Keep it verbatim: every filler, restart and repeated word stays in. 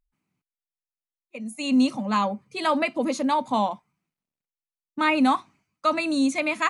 เห็นซีนนี้ของเรา ที่เราไม่ โพรเฟสชันนัล พอ ไม่เนาะ ก็ไม่มีใช่ไหมคะ?